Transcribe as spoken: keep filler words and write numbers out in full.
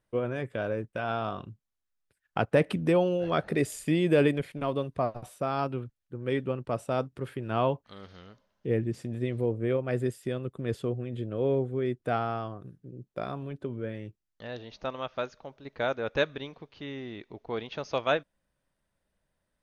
Pô, né, cara? Ele tá. Até que deu uma crescida ali no final do ano passado, do meio do ano passado pro final. Uhum. Ele se desenvolveu, mas esse ano começou ruim de novo e tá, tá muito bem. É, a gente tá numa fase complicada. Eu até brinco que o Corinthians só vai